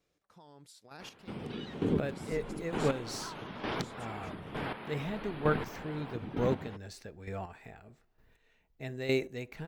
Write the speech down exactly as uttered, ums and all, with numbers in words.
But it, it was, um, they had to work through the brokenness that we all have. And they, they kind